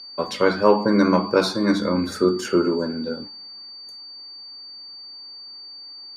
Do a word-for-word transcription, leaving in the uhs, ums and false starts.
Bob tried helping them by passing his own foot through the window.